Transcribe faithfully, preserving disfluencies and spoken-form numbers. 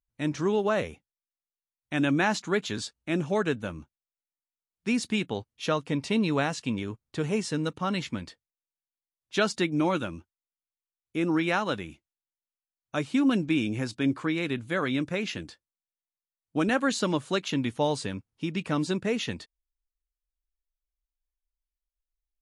and drew away, and amassed riches, and hoarded them. These people shall continue asking you to hasten the punishment. Just ignore them. In reality, a human being has been created very impatient. Whenever some affliction befalls him, he becomes impatient.